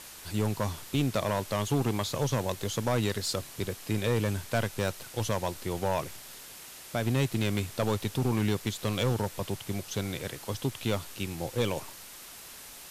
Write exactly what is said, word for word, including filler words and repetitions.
jonka pinta-alaltaan suurimmassa osavaltiossa Bayerissa pidettiin eilen tärkeät osavaltiovaalit. Päivi Neitiniemi tavoitti Turun yliopiston Eurooppa-tutkimuksen erikoistutkija Kimmo Elon.